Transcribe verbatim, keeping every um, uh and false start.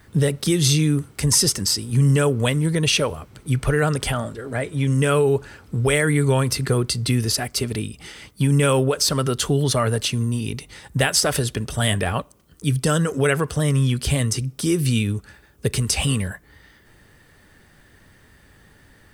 that gives you consistency. You know when you're going to show up. You put it on the calendar, right? You know where you're going to go to do this activity. You know what some of the tools are that you need. That stuff has been planned out. You've done whatever planning you can to give you the container.